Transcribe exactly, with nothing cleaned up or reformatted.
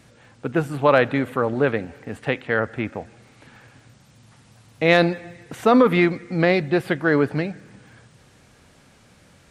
But this is what I do for a living, is take care of people. And some of you may disagree with me.